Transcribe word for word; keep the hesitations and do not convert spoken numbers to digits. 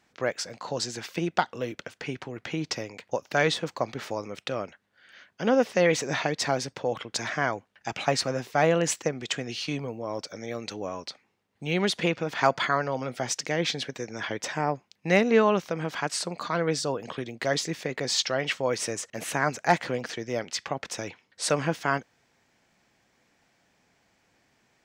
bricks and causes a feedback loop of people repeating what those who have gone before them have done. Another theory is that the hotel is a portal to hell, a place where the veil is thin between the human world and the underworld. Numerous people have held paranormal investigations within the hotel. Nearly all of them have had some kind of result, including ghostly figures, strange voices, and sounds echoing through the empty property. Some have found